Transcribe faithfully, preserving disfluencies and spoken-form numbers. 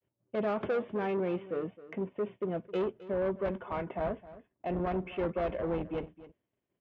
It offers nine races, consisting of eight thoroughbred contests and one purebred Arabian.